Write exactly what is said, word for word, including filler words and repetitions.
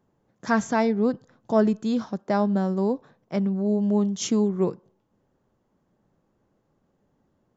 Kasai Road Quality Hotel Marlow and Woo Mon Chew Road